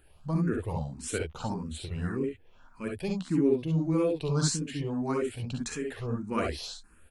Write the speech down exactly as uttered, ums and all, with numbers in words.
"Bundercombe," said Colin severely, "I think you will do well to listen to your wife and to take her advice.